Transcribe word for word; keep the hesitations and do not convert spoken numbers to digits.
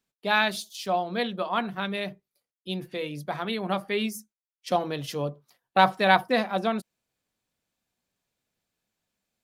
گشت شامل به آن همه این فیض، به همه اونها فیض شامل شد. رفته رفته از آن